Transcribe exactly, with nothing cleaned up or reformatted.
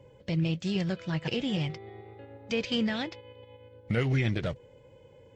Ben made you look like an idiot. Did he not? No, we ended up